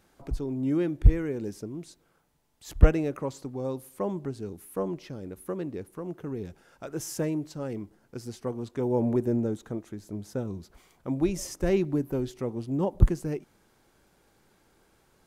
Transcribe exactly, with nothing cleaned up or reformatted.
capital new imperialisms spreading across the world from Brazil, from China, from India, from Korea, at the same time as the struggles go on within those countries themselves. And we stay with those struggles not because they're